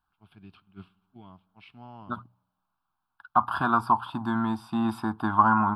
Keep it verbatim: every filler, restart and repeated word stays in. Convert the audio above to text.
On fait des trucs de fou, hein. Franchement. euh, Après la sortie de Messi, c'était vraiment